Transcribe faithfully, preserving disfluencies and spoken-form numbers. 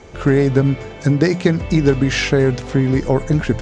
create them, and they can either be shared freely or encrypted.